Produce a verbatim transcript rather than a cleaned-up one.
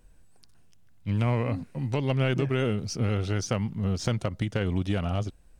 No, podľa mňa je dobré, že sa sem tam pýtajú ľudia nás,